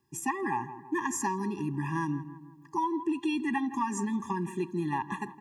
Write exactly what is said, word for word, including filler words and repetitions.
Sarah na asawa ni Abraham. Complicated ang cause ng conflict nila at